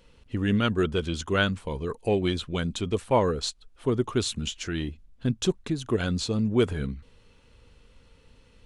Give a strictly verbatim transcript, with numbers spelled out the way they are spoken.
He remembered that his grandfather always went to the forest for the Christmas tree and took his grandson with him.